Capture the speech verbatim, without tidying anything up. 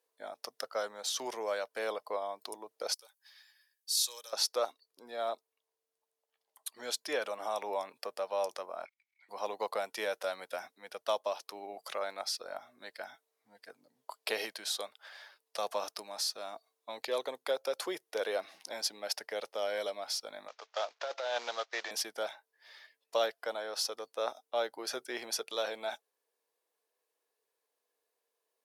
ja totta kai myös surua ja pelkoa on tullut tästä sodasta. Ja myös tiedonhalu on tota valtava. Halu koko ajan tietää, mitä, mitä tapahtuu Ukrainassa ja mikä, mikä kehitys on tapahtumassa. Ja onkin alkanut käyttää Twitteriä ensimmäistä kertaa elämässä. Niin mä, tota, tätä ennen mä pidin sitä paikkana, jossa tota, aikuiset ihmiset lähinnä